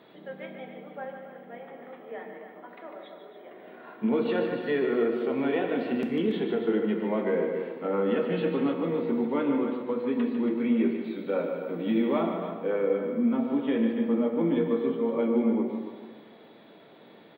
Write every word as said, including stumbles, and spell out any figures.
Что в бизнесе вы боитесь со своими друзьями. А кто ваши друзья? Ну вот в частности, со мной рядом сидит Миша, который мне помогает. Я с Мишей познакомился буквально вот в последний свой приезд сюда, в Ереван. Нас случайно с ним познакомили, я послушал альбом его